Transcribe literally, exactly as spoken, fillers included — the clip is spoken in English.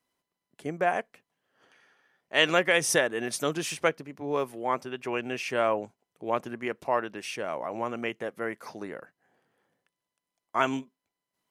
came back. And like I said, and it's no disrespect to people who have wanted to join this show, who wanted to be a part of this show. I want to make that very clear. I'm